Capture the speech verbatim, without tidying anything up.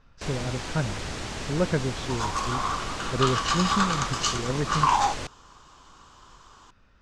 so out of cunning. It looked as if she was asleep, but it was blinking and could see everything